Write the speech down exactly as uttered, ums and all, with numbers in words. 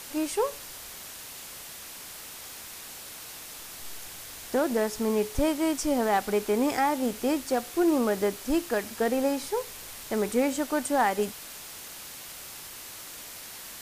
મૂકીશું. તો દસ મિનિટ થઈ ગઈ છે. હવે આપણે તેને આ રીતે ચપ્પુની મદદથી કટ કરી લઈશું. તમે જોઈ શકો છો આ રીતે